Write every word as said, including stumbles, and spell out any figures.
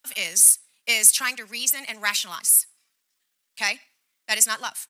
is, is trying to reason and rationalize, okay? That is not love.